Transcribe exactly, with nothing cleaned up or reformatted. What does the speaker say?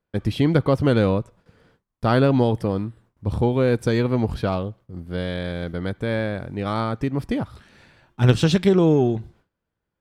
תשעים דקות מלאות, טיילר מורטון, בחור צעיר ומוכשר, ובאמת נראה עתיד מבטיח. אני חושב שכאילו,